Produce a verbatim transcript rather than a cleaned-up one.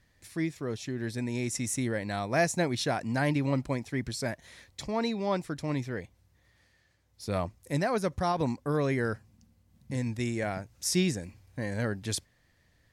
free throw shooters in the A C C right now. Last night we shot ninety-one point three percent, twenty-one for twenty-three. So, and that was a problem earlier in the uh, season. And they were just